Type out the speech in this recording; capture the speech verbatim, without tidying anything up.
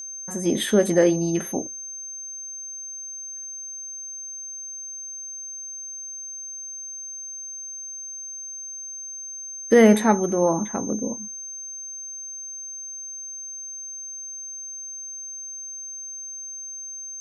自己设计的衣服。对，差不多，差不多。